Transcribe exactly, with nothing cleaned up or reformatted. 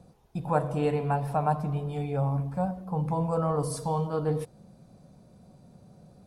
I quartieri malfamati di New York compongono lo sfondo del film.